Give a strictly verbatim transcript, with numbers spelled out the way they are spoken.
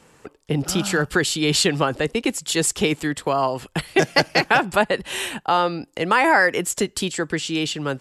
in Teacher Appreciation Month. I think it's just K through twelve. But um, in my heart, it's t- Teacher Appreciation Month